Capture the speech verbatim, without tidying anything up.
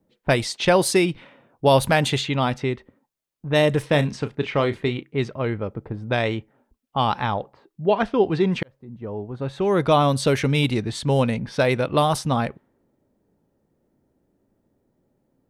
face Chelsea, whilst Manchester United, their defence of the trophy is over because they are out. What I thought was interesting, Joel, was I saw a guy on social media this morning say that last night